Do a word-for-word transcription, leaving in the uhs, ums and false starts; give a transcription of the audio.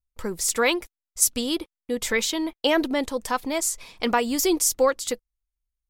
improve strength, speed, nutrition, and mental toughness, and by using sports to